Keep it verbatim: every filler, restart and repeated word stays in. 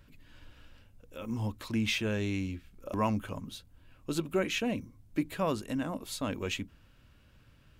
uh, more cliche uh, rom-coms was a great shame, because in Out of Sight, where she